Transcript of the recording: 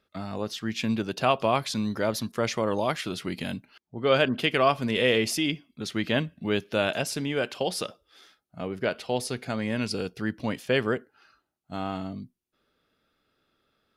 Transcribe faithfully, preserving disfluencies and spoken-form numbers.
uh, let's reach into the tout box and grab some freshwater locks for this weekend. We'll go ahead and kick it off in the A A C this weekend with uh, S M U at Tulsa. Uh, we've got Tulsa coming in as a three-point favorite. Um,